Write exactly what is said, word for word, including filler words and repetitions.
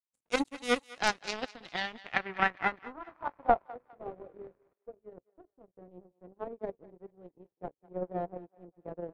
introduce um, Ailish and Aaron to everyone. And we want to talk about, first of all, what your, what your personal journey has been, how you guys individually each got to yoga, how you came together